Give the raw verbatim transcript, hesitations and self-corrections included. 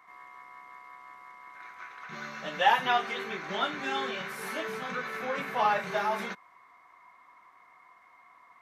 And that now gives me one million six hundred forty-five thousand.